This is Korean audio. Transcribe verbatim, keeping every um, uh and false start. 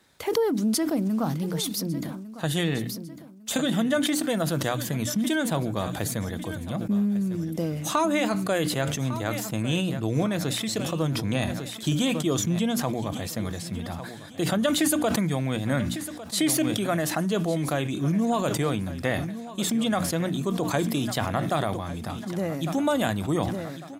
태도에 문제가 있는 거 아닌가 싶습니다. 사실 최근 현장 실습에 나선 대학생이 숨지는 사고가 발생을 했거든요. 음, 네. 화훼학과에 재학 중인 대학생이 농원에서 실습하던 중에 기계에 끼어 숨지는 사고가 발생을 했습니다. 근데 현장 실습 같은 경우에는 실습 기간에 산재보험 가입이 의무화가 되어 있는데 이 숨진 학생은 이것도 가입되어 있지 않았다라고 합니다. 네. 이뿐만이 아니고요.